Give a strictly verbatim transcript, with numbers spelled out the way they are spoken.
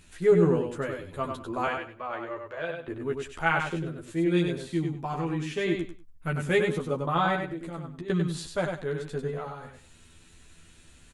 funeral train comes gliding by your bed, in which passion and feeling assume bodily shape, and things of the mind become dim spectres to the eye.